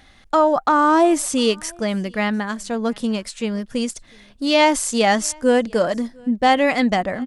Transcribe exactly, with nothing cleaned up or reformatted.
"Oh, I see," exclaimed the Grand Master, looking extremely pleased. "Yes, yes, good, good. Better and better.